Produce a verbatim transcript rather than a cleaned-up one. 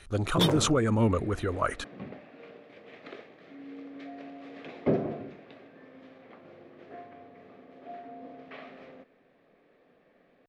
Then come this way a moment with your light.